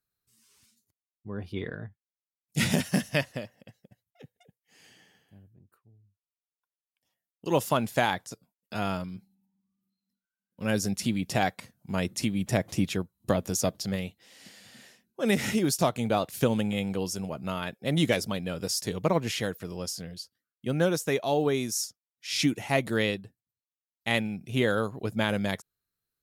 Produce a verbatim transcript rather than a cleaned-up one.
we're here. That'd have been cool. Little fun fact. Um, when I was in T V tech, my T V tech teacher brought this up to me when he was talking about filming angles and whatnot. And you guys might know this too, but I'll just share it for the listeners. You'll notice they always shoot Hagrid, and here with Madame X,